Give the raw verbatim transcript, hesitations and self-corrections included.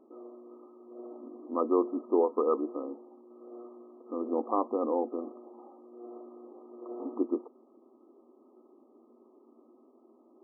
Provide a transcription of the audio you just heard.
my go-to store for everything. So we're going to pop that open. Get this